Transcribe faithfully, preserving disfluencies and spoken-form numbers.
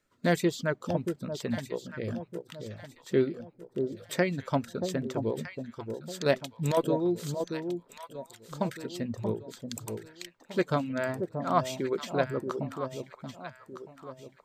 Notice no competence interval here. To obtain the competence interval, select Models, Competence Intervals. Click on there, and ask you which level of competence.